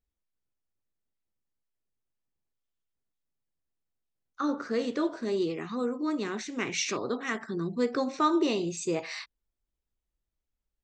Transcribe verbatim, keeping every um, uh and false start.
哦，可以，都可以。然后，如果你要是买熟的话，可能会更方便一些。